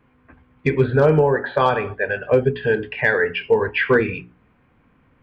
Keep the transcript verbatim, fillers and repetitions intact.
It was no more exciting than an overturned carriage or a tree.